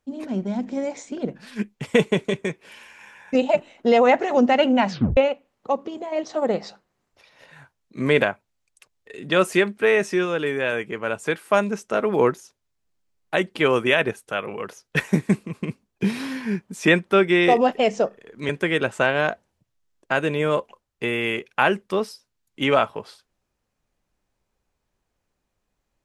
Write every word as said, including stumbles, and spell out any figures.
mínima idea qué decir. Dije, le voy a preguntar a Ignacio, ¿qué opina él sobre eso? Mira, yo siempre he sido de la idea de que para ser fan de Star Wars hay que odiar Star Wars. Siento que, ¿Cómo es eso? siento que la saga ha tenido eh, altos y bajos.